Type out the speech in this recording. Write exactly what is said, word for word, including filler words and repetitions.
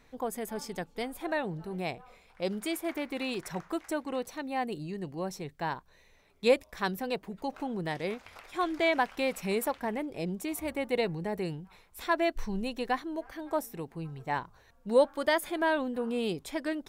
것에서 시작된 새마을 운동에 엠지 세대들이 적극적으로 참여하는 이유는 무엇일까? 옛 감성의 복고풍 문화를 현대에 맞게 재해석하는 엠지 세대들의 문화 등 사회 분위기가 한몫한 것으로 보입니다. 무엇보다 새마을 운동이 최근